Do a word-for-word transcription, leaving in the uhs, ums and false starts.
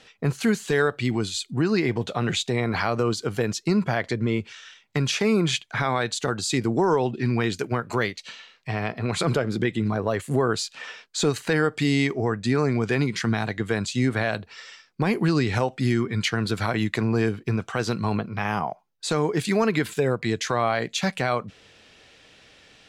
and through therapy was really able to understand how those events impacted me and changed how I'd started to see the world in ways that weren't great and were sometimes making my life worse. So therapy or dealing with any traumatic events you've had might really help you in terms of how you can live in the present moment now. So if you want to give therapy a try, check out